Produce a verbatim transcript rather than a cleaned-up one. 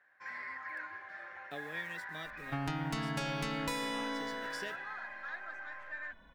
Awareness Month and Autism, except